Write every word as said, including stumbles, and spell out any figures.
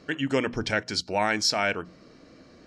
Aren't you going to protect his blind side or